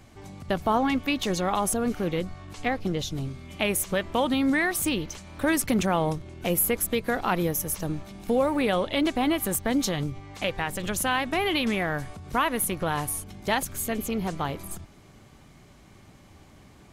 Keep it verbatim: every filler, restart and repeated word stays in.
The following features are also included: air conditioning, a split folding rear seat, cruise control, a six-speaker audio system, four-wheel independent suspension, a passenger side vanity mirror, privacy glass, dusk sensing headlights.